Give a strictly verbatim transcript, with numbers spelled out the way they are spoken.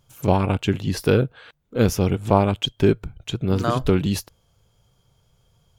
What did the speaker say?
vara czy listę, e, sorry, vara czy typ, czy to nazwać no. to list.